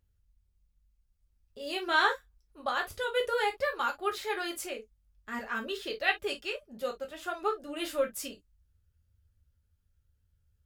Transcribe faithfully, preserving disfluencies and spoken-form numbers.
এ মা! বাথটবে তো একটা মাকড়সা রয়েছে আর আমি সেটার থেকে যতটা সম্ভব দূরে সরছি।